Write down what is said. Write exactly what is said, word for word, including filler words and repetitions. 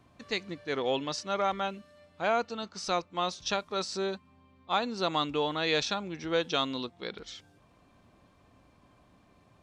teknikleri olmasına rağmen hayatını kısaltmaz çakrası aynı zamanda ona yaşam gücü ve canlılık verir.